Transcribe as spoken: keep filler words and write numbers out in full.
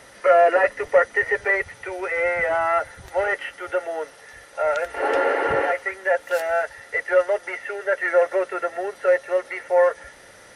Uh, like to participate to a uh, voyage to the moon. Uh, and I think that uh, it will not be soon that we will go to the moon, so it will be for